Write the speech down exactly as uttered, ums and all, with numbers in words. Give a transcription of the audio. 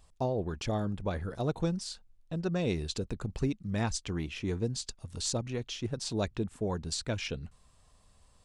All were charmed by her eloquence and amazed at the complete mastery she evinced of the subject she had selected for discussion.